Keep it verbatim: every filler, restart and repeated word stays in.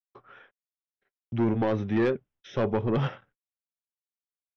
durmaz diye sabahına